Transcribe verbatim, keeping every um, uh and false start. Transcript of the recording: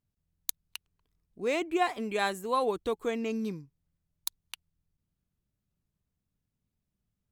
Woedua nduadzewa wɔ tokura n'enyim.